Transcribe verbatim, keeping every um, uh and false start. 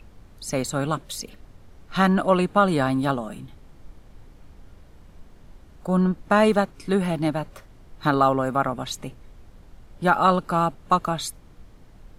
seisoi lapsi. Hän oli paljain jaloin. Kun päivät lyhenevät, hän lauloi varovasti, ja alkaa pakast...